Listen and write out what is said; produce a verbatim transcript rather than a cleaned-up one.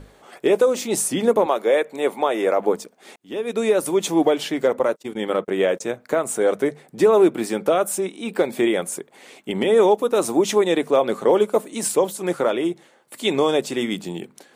Это очень сильно помогает мне в моей работе. Я веду и озвучиваю большие корпоративные мероприятия, концерты, деловые презентации и конференции. Имею опыт озвучивания рекламных роликов и собственных ролей в кино и на телевидении.